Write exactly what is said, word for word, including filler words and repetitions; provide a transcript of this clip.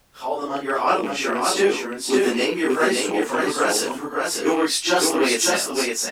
Call them on your auto insurance too. With the name your friend, name your Progressive. Progressive. It works just the way it sounds.